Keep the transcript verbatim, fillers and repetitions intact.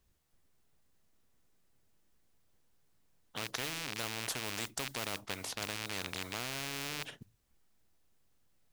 Ok, dame un segundito para pensar en mi animal.